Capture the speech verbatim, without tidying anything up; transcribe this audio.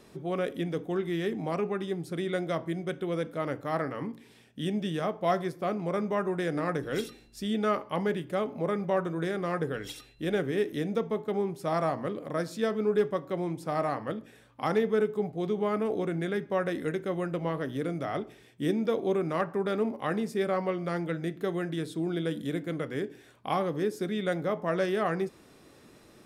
போன இந்த கொள்கையை மறுபடியும் ஸ்ரீலங்கா பின்பற்றுவதற்கான காரணம் இந்தியா, பாகிஸ்தான் முரண்பாடுடைய நாடுகள், சீனா, அமெரிக்கா முரண்பாடுடைய நாடுகள். எனவே எந்த பக்கமும் சாராமல், ரஷ்யாவினுடைய பக்கமும் சாராமல் அனைவருக்கும் பொதுவான ஒரு நிலைப்பாடை எடுக்க வேண்டுமாக இருந்தால் எந்த ஒரு நாட்டுடனும் அணி சேராமல் நாங்கள் நிற்க வேண்டிய சூழ்நிலை இருக்கின்றது. ஆகவே ஸ்ரீலங்கா பழைய அணி